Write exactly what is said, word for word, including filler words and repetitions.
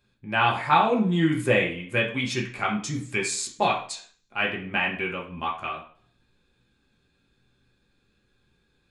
Now how knew they that we should come to this spot? I demanded of Maka.